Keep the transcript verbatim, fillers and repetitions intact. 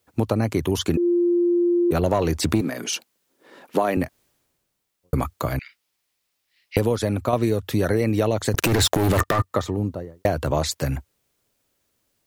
mutta näki tuskin, jolla vallitsi pimeys. Vain voimakkain. Hevosen kaviot ja reen jalakset kirskuivat pakkaslunta ja jäätä vasten.